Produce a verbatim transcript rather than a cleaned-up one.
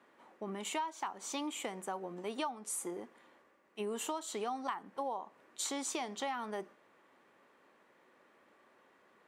我们需要小心选择我们的用词，比如说使用懒惰、吃线这样的